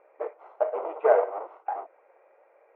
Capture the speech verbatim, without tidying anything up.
Eddie Jones.